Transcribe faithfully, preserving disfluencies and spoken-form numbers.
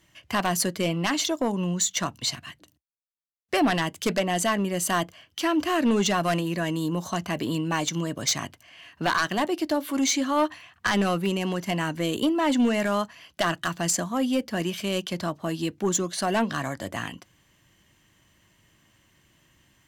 توسط نشر قرنوس چاپ می شود. بماند که به نظر می رسد کمتر نوجوان ایرانی مخاطب این مجموعه باشد و اغلب کتاب فروشی ها عناوین متنوع این مجموعه را در قفسه های تاریخ کتاب های بزرگسالان قرار دادند.